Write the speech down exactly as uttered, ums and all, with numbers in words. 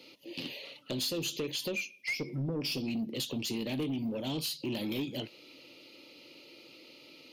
Els seus textos molt sovint es consideraren immorals i la llei els